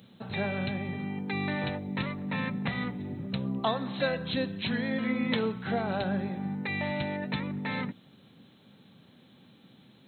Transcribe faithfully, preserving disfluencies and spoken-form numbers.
Time on such a trivial crime.